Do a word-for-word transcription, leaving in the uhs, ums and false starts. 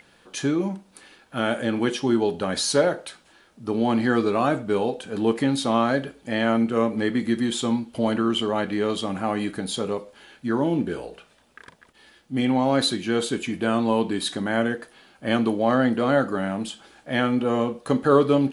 two, uh, in which we will dissect the one here that I've built and look inside and uh, maybe give you some pointers or ideas on how you can set up your own build. Meanwhile, I suggest that you download the schematic and the wiring diagrams and uh, compare them